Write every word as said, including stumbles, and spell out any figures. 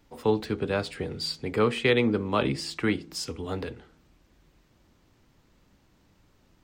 Helpful to pedestrians negotiating the muddy streets of London.